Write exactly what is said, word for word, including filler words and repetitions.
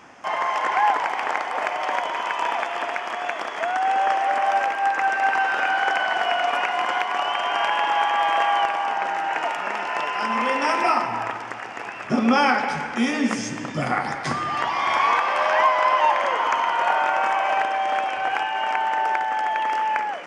And remember, the Mac is back.